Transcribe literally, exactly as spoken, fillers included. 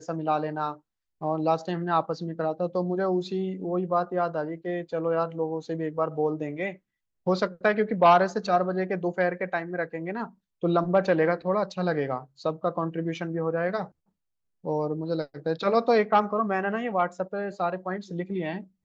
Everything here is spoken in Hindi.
सा मिला लेना, और लास्ट टाइम हमने आपस में करा था, तो मुझे उसी वही बात याद आ गई कि चलो यार लोगों से भी एक बार बोल देंगे। हो सकता है क्योंकि बारह से चार बजे के दोपहर के टाइम में रखेंगे ना, तो लंबा चलेगा, थोड़ा अच्छा लगेगा, सबका कंट्रीब्यूशन भी हो जाएगा। और मुझे लगता है चलो, तो एक काम करो, मैंने ना ये व्हाट्सएप पे सारे पॉइंट्स लिख लिए हैं,